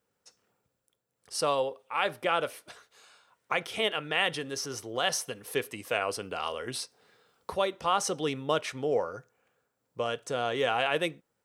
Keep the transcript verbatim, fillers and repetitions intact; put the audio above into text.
So I've got to, I can't imagine this is less than fifty thousand dollars, quite possibly much more. But uh, yeah, I, I think